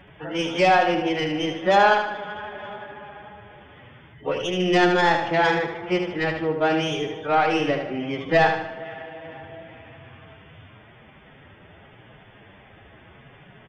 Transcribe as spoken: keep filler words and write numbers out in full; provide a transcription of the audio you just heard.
الرجال من النساء، وإنما كانت فتنة بني إسرائيل في النساء.